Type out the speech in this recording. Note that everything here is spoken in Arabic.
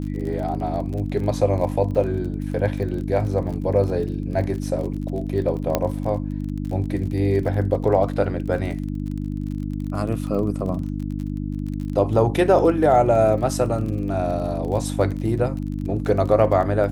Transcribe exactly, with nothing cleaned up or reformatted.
إيه، انا ممكن مثلا افضل الفراخ الجاهزة من بره زي الناجتس او الكوكي لو تعرفها. ممكن دي بحب اكله اكتر من البانيه. عارفها أوي طبعا. طب لو كده قولي على مثلا آه، وصفة جديدة ممكن اجرب اعملها